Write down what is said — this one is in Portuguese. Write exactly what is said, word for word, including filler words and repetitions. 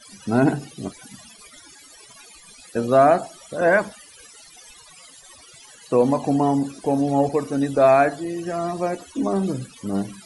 né? Exato, é. Toma como uma, como uma oportunidade e já vai acostumando, né?